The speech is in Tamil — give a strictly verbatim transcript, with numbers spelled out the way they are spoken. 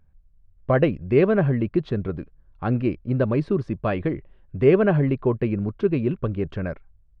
படை தேவனஹள்ளிக்குச் சென்றது. அங்கே இந்த மைசூர் சிப்பாய்கள் தேவனஹள்ளிக் கோட்டையின் முற்றுகையில் பங்கேற்றனர்.